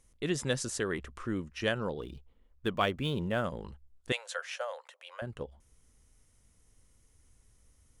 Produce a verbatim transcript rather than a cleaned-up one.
it is necessary to prove generally that by being known, things are shown to be mental.